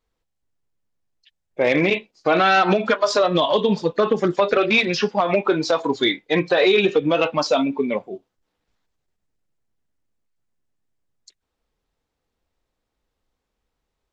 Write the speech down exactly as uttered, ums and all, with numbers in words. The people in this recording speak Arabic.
فاهمني؟ فانا ممكن مثلا نقعدوا نخططوا في الفتره دي، نشوفها ممكن نسافروا فين. انت ايه اللي في دماغك مثلا ممكن نروحوه؟